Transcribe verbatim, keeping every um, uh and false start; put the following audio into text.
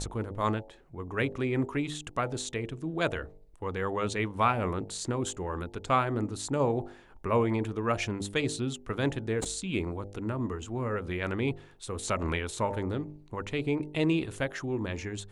consequent upon it were greatly increased by the state of the weather, for there was a violent snowstorm at the time, and the snow, blowing into the Russians' faces, prevented their seeing what the numbers were of the enemy so suddenly assaulting them, or taking any effectual measures